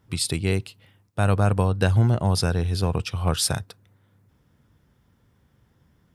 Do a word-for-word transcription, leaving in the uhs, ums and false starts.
بیست و یک برابر با دهم آذر هزار و چهارصد.